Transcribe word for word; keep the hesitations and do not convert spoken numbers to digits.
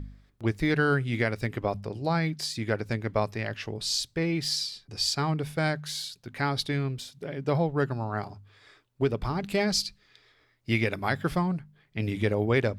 With theater, you got to think about the lights, you got to think about the actual space, the sound effects, the costumes, the, the whole rigmarole. With a podcast, you get a microphone and you get a way to